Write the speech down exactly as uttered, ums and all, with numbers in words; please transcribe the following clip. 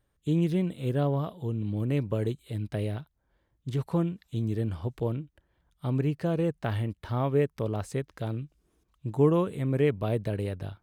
ᱤᱧᱨᱮᱱ ᱮᱨᱟᱣᱟᱜ ᱩᱱ ᱢᱚᱱᱮ ᱵᱟᱹᱲᱤᱡ ᱮᱱ ᱛᱟᱭᱟ ᱡᱚᱠᱷᱚᱱ ᱤᱧᱨᱮᱱ ᱦᱚᱯᱚᱱ ᱟᱢᱮᱨᱤᱠᱟ ᱨᱮ ᱛᱟᱦᱮᱱ ᱴᱷᱟᱶ ᱮ ᱛᱚᱞᱟᱥᱮᱫ ᱠᱟᱱ ᱜᱚᱲᱚ ᱮᱢᱨᱮ ᱵᱟᱭ ᱫᱟᱲᱮᱭᱟᱫᱟ ᱾